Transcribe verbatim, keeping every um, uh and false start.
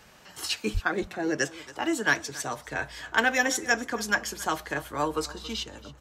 Three Harry Poe leathers. That is an act of self-care. And I'll be honest, it then becomes an act of self-care for all of us, because you share them.